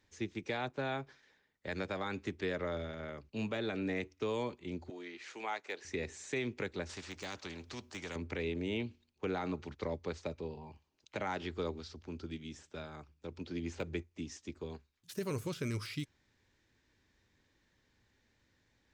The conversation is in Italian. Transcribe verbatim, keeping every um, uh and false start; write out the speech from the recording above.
classificata è andata avanti per uh, un bel annetto in cui Schumacher si è sempre classificato in tutti i Gran Premi. Quell'anno purtroppo è stato tragico da questo punto di vista, dal punto di vista bettistico. Stefano forse ne uscì